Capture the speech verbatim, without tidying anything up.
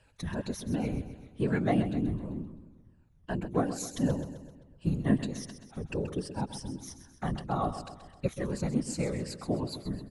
To her dismay, he remained in the room, and worse still, he noticed her daughter's absence and asked if there was any serious cause for it.